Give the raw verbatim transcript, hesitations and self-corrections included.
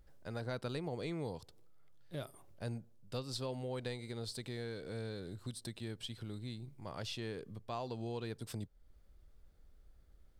En dan gaat het alleen maar om één woord. Ja. En dat is wel mooi, denk ik, en een stukje, uh, een goed stukje psychologie. Maar als je bepaalde woorden, je hebt ook van die